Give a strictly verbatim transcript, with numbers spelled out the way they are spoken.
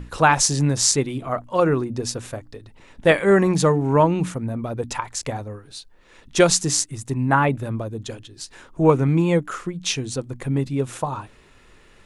Classes in the city are utterly disaffected. Their earnings are wrung from them by the tax gatherers. Justice is denied them by the judges, who are the mere creatures of the Committee of Five.